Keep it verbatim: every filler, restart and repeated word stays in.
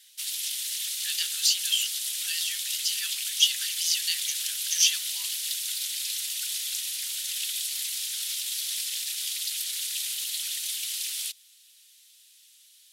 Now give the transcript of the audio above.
Le tableau ci-dessous résume les différents budgets prévisionnels du club duchérois.